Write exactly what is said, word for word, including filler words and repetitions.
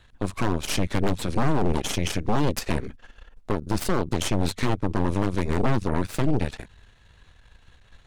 Of course, she could not have known that she should meet him, but the thought that she was capable of loving another offended him.